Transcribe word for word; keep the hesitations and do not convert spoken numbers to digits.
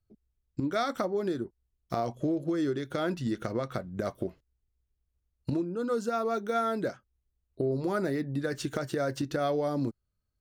ng'akabonero ak'okweyoleka nti ye kabaka addako. Mu nnono z'Abaganda, omwana yeddira kika kya kitaawe